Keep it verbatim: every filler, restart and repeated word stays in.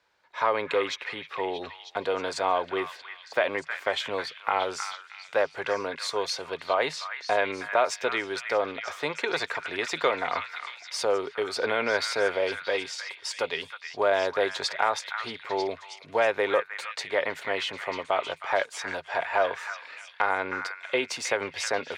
how engaged people and owners are with veterinary professionals as their predominant source of advice. Um, that study was done, I think it was a couple of years ago now. So it was an owner survey-based study where they just asked people where they looked to get information from about their pets and their pet health. And eighty-seven percent of